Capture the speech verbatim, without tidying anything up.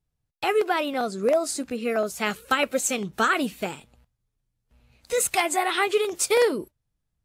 Everybody knows real superheroes have five percent body fat. This guy's at one hundred two.